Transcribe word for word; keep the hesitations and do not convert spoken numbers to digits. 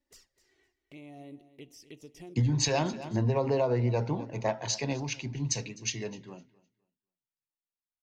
Iluntzean, mendebaldera begiratu eta azken eguzki printzak ikusi genituen.